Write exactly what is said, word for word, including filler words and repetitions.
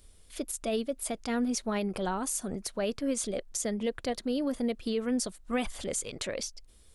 Fitzdavid set down his wine glass on its way to his lips and looked at me with an appearance of breathless interest.